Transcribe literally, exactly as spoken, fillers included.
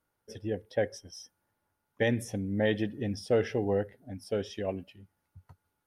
University of Texas, Benson majored in social work and sociology.